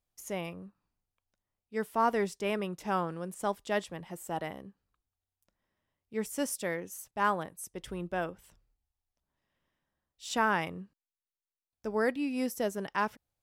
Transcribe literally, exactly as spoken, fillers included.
saying, your father's damning tone when self-judgment has set in, your sister's balance between both. Shine, the word you used as an Af-